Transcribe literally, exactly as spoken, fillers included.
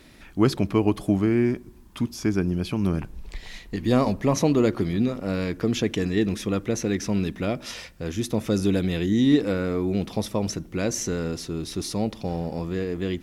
Où est-ce qu'on peut retrouver toutes ces animations de Noël ? Eh bien, en plein centre de la commune, euh, comme chaque année, donc sur la place Alexandre-Nesplat, euh, juste en face de la mairie, euh, où on transforme cette place, euh, ce, ce centre en, en vé- véritable